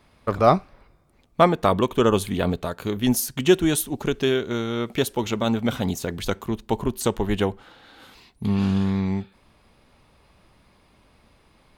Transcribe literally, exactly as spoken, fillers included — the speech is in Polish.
Prawda? Mamy tablo, które rozwijamy tak, więc gdzie tu jest ukryty pies pogrzebany w mechanice? Jakbyś tak krót, pokrótce opowiedział. Hmm.